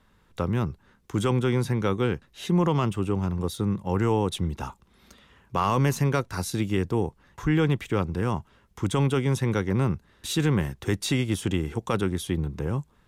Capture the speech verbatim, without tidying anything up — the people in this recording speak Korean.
다면 부정적인 생각을 힘으로만 조종하는 것은 어려워집니다. 마음의 생각 다스리기에도 훈련이 필요한데요. 부정적인 생각에는 씨름의 되치기 기술이 효과적일 수 있는데요.